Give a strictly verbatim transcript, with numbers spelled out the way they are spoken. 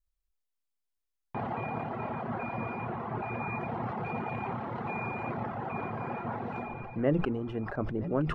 Menneken Engine Company one